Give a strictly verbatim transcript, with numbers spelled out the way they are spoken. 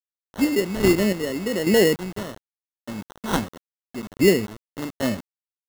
little little little little